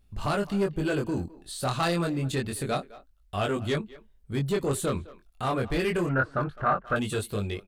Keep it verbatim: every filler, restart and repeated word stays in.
భారతీయ పిల్లలకు సహాయమందించే దిశగా ఆరోగ్యం, విద్య కోసం ఆమె పేరిట ఉన్న సంస్థ పనిచేస్తోంది.